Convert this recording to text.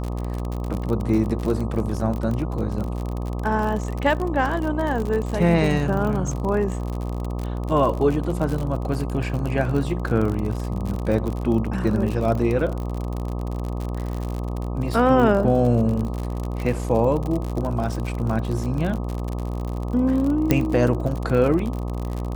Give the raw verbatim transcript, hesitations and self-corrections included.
pra poder depois improvisar um tanto de coisa. Ah, você quebra um galho, né? Às vezes sai inventando as coisas. Ó, hoje eu tô fazendo uma coisa que eu chamo de arroz de curry, assim. Eu pego tudo que tem na minha geladeira, misturo ah. com refogo, com uma massa de tomatezinha, hum. tempero com curry,